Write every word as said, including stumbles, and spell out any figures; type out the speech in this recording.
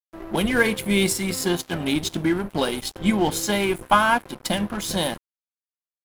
When your H V A C system needs to be replaced, you will save five to ten percent